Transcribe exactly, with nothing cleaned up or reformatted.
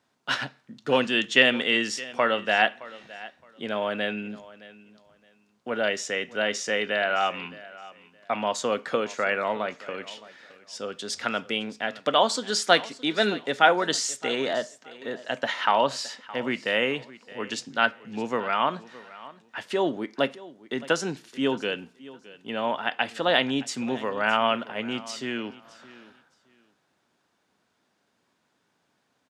going to the gym is part of that. You know, and then what did I say? Did I say that um I'm also a coach, right? An online coach. So just kind of being active, but also just like even if I were to stay at at the house every day or just not move around, I feel weird. Like it doesn't feel good. You know, I, I feel like I need to move around. I need to